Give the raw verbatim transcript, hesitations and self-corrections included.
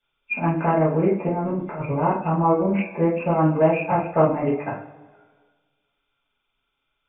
Encara avui tenen un parlar amb alguns trets de l'anglès afroamericà.